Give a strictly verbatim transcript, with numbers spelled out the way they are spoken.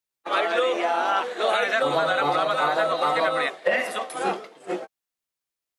Lo, lo, lo,